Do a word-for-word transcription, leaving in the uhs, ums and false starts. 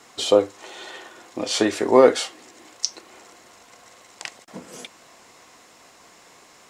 So let's see if it works.